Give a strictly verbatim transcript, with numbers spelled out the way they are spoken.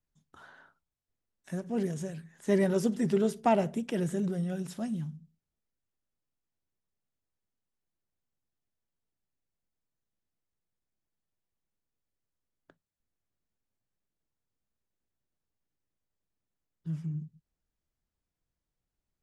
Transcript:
Eso podría ser. Serían los subtítulos para ti, que eres el dueño del sueño. Ujú.